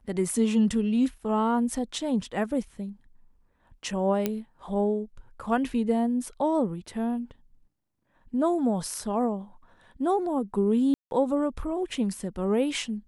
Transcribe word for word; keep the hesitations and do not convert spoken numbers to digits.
The decision to leave France had changed everything. Joy, hope, confidence all returned. No more sorrow, no more grief over approaching separation.